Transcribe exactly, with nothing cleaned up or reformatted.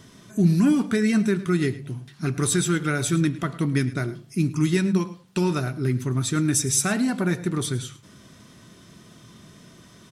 un nuevo expediente del proyecto al proceso de declaración de impacto ambiental, incluyendo toda la información necesaria para este proceso.